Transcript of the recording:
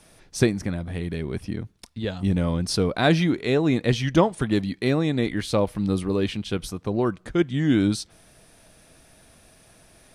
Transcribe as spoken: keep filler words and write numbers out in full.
Satan's going to have a heyday with you. Yeah. You know, and so as you alien, as you don't forgive, you alienate yourself from those relationships that the Lord could use